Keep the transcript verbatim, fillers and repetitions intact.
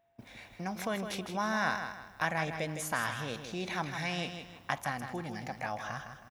น้องเฟิร์นคิดว่าอะไรเป็นสาเหตุที่ทำให้อาจารย์พูดอย่างนั้นกับเราคะ